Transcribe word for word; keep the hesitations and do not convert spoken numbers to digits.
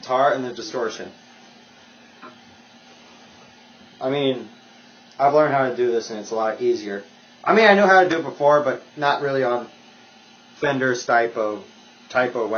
guitar and the distortion. I mean, I've learned how to do this and it's a lot easier. I mean, I knew how to do it before, but not really on Fender's type of type of